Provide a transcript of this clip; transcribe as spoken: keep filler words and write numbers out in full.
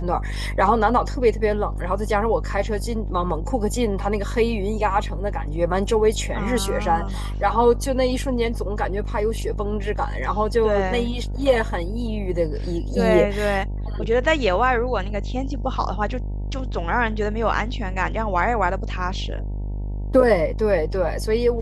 段，然后南岛特别特别冷，然后再加上我开车进往蒙库克进，它那个黑云压城的感觉，完周围全是雪山，啊、然后就那一瞬间总感觉怕有雪崩之感，然后就那一夜很抑郁的一一夜。对对，我觉得在野外如果那个天气不好的话，就就总让人觉得没有安全感，这样玩也玩的不踏实。对对对，所以